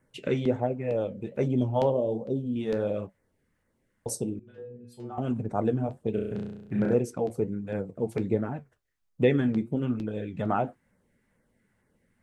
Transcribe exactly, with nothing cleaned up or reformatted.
مش اي حاجه باي مهاره او اي اصل سوق العمل بتتعلمها في المدارس او في ال- او في الجامعات. دايما بيكون الجامعات